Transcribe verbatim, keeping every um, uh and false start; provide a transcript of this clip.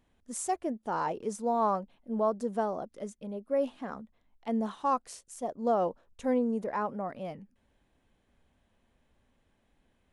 The second thigh is long and well developed as in a greyhound, and the hocks set low, turning neither out nor in.